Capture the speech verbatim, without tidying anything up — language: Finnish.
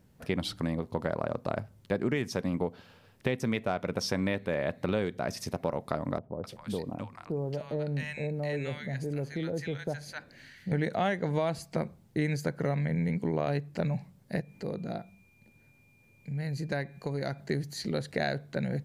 Kiinnostaisiko niinku kokeilla jotain? Teet, yritit sä, niinku, teit sä mitään periaatteessa sen eteen, että löytäisit sitä porukkaa, jonka voit duunailla? Tuota, en, en, en oikeastaan. Silloin, silloin, silloin itse asiassa oli aika vasta Instagramin niinku laittanut, että tuota, mä en sitä kovin aktiivisesti silloin olisi käyttänyt.